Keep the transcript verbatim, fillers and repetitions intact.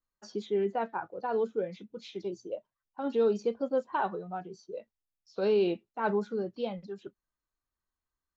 其实在法国大多数人是不吃这些，他们只有一些特色菜会用到这些，所以大多数的店就是